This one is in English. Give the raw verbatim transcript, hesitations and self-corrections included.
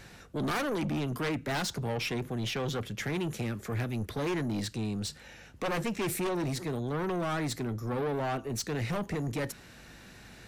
will not only be in great basketball shape when he shows up to training camp for having played in these games, but I think they feel that he's going to learn a lot, he's going to grow a lot, and it's going to help him get